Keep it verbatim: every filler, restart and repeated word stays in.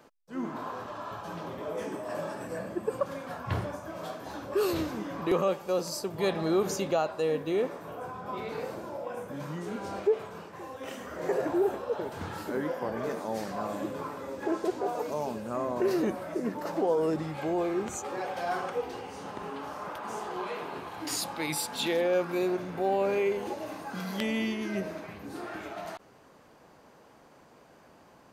Dude, Hook, those are some good moves you got there, dude. Are you recording it? Oh no. Oh no. Quality boys. Space Jam, boy. Yee.